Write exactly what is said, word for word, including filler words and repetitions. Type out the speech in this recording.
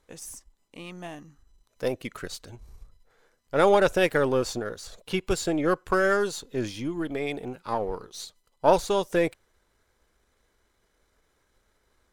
Amen. Thank you, Kristen. And I want to thank our listeners. Keep us in your prayers as you remain in ours. Also, thank